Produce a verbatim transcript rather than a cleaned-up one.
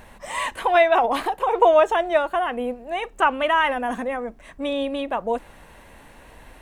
ทำไมแบบว่าทำไมโปรโมชั่นเยอะขนาดนี้นี่จำไม่ได้แล้วนะคะเนี่ยมีมีแบบโปร